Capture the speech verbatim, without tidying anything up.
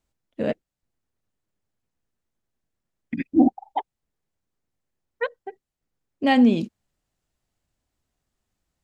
对，那你